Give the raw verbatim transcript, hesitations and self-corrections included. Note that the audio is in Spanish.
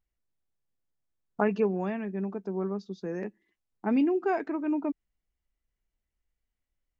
Ay, qué bueno y que nunca te vuelva a suceder. A mí nunca, creo que nunca